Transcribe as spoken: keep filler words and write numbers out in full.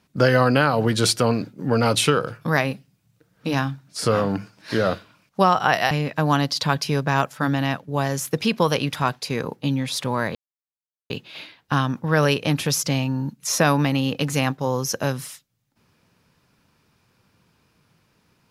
They are now. We just don't, we're not sure. Right. Yeah. So, yeah. Well, I, I wanted to talk to you about for a minute was the people that you talked to in your story. Um, really interesting. So many examples of